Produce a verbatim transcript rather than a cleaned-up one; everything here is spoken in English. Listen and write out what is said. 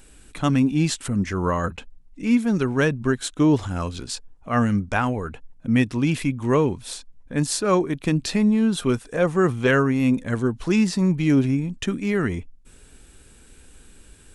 Coming east from Girard, even the red brick schoolhouses are embowered amid leafy groves, and so it continues with ever-varying, ever-pleasing beauty to Erie.